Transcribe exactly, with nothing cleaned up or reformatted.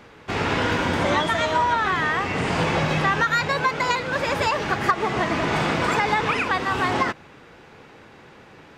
Sayo-sayo ka pa. Sama ka doon, bantayan mo si Sema. Kamo pa rin. Salamin pa naman.